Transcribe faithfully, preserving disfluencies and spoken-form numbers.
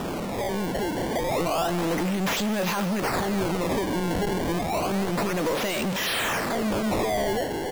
on the grand scheme of how it's unobtainable thing.